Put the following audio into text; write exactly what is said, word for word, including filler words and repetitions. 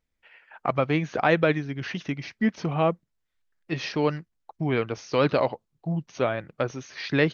Aber wenigstens einmal diese Geschichte gespielt zu haben, ist schon cool und das sollte auch gut sein. Weil es ist schlecht,